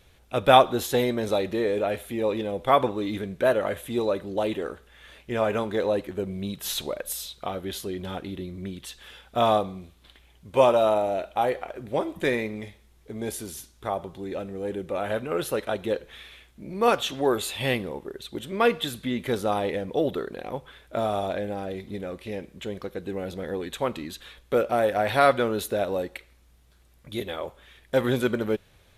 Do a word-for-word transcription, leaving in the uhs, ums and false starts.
about the same as I did. I feel, you know, probably even better. I feel like lighter. You know, I don't get like the meat sweats, obviously not eating meat. Um, but uh, I, I one thing, and this is probably unrelated, but I have noticed like I get much worse hangovers, which might just be because I am older now, uh, and I, you know, can't drink like I did when I was in my early twenties. But I, I have noticed that, like, you know, ever since I've been a